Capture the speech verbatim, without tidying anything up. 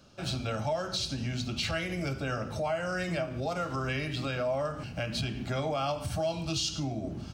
in their hearts, to use the training that they're acquiring at whatever age they are, and to go out from the school